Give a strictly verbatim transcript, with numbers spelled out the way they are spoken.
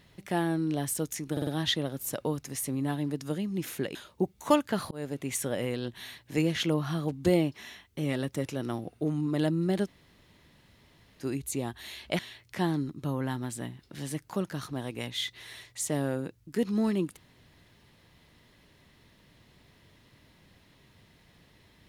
כאן לעשות סדרה של הרצאות וסמינרים ודברים נפלאים. הוא כל כך אוהב את ישראל, ויש לו הרבה אה, לתת לנו. הוא מלמד אותנו אינטואיציה כאן בעולם הזה, וזה כל כך מרגש. So, good morning.